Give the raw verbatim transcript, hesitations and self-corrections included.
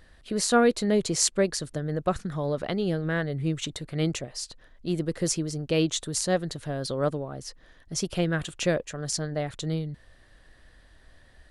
She was sorry to notice sprigs of them in the buttonhole of any young man in whom she took an interest, either because he was engaged to a servant of hers or otherwise, as he came out of church on a Sunday afternoon.